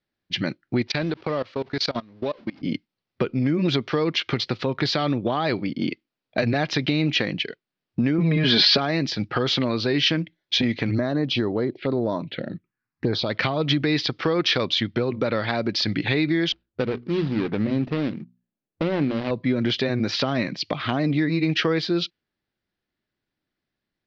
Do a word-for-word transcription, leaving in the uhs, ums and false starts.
We tend to put our focus on what we eat, but Noom's approach puts the focus on why we eat, and that's a game changer. Noom uses science and personalization so you can manage your weight for the long term. Their psychology-based approach helps you build better habits and behaviors that are easier to maintain, and they help you understand the science behind your eating choices